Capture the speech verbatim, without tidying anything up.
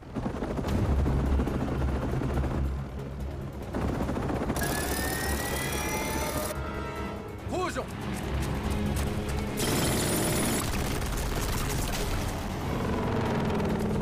Fujam!